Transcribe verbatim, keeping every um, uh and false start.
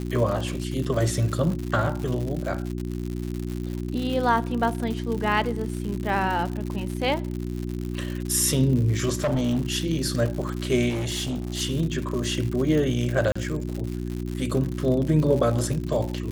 Eu acho que tu vai se encantar pelo lugar. E lá tem bastante lugares, assim, pra, pra conhecer? Sim, justamente isso, né? Porque Shinjuku, Shibuya e Harajuku ficam tudo englobados em Tóquio.